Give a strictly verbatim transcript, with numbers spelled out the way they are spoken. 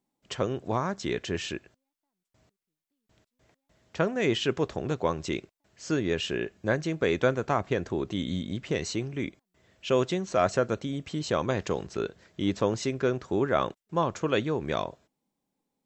城瓦解之势。城内是不同的光景。四月时，南京北端的大片土地已一片新绿，守军撒下的第一批小麦种子已从新耕土壤冒出了幼苗。